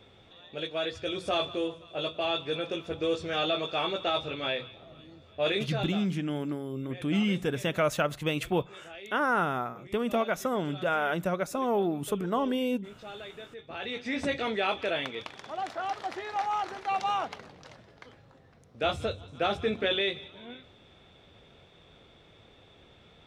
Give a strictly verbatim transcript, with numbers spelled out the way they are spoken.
मलिक वारिस कल्लू साहब को अल्लाह पाक जन्नतुल फिरदौस में आला मकाम अता फरमाए. De brinde no, no, no Twitter, assim, aquelas chaves que vem, tipo, ah, tem uma interrogação, a interrogação é o sobrenome. दस दस दिन पहले